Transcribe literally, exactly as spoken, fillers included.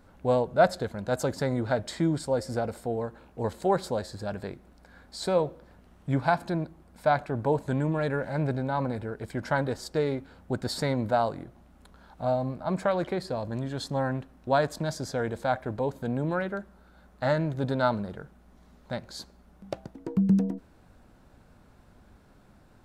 Well, that's different. That's like saying you had two slices out of four or four slices out of eight. So you have to factor both the numerator and the denominator if you're trying to stay with the same value. Um, I'm Charlie Kasov, and you just learned why it's necessary to factor both the numerator and the denominator. Thanks.